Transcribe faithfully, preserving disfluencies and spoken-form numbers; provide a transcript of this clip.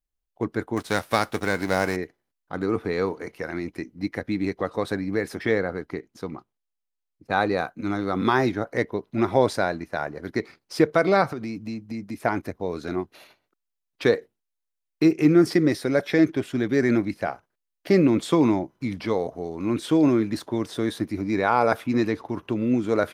Col percorso che ha fatto per arrivare all'Europeo e chiaramente lì capivi che qualcosa di diverso c'era perché, insomma, l'Italia non aveva mai gio ecco, una cosa ha l'Italia, perché si è parlato di di di di tante cose, no, cioè e e non si è messo l'accento sulle vere novità, che non sono il gioco, non sono il discorso io ho sentito dire: "Ah, la fine del cortomuso, la